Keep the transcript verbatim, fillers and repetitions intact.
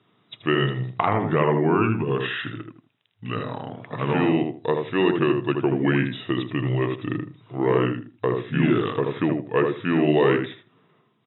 it's been, I don't gotta worry about shit now. I feel, I feel like a, like a weight has been lifted, right? I feel, yeah. I feel, I feel like